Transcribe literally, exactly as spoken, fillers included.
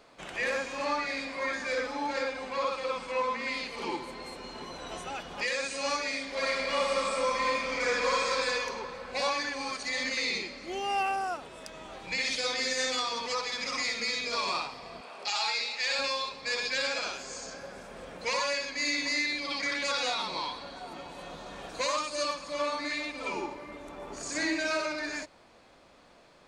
Der Sohn queste ruhe tu voto fromitu. Der Sohn in quei voto fromitu le dozele hollywoodski mi. Ništa mi nemamo protiv drugih mitova, ali evo večeras, kojem mi mitu pripadamo, kosovskom mitu, svi narodi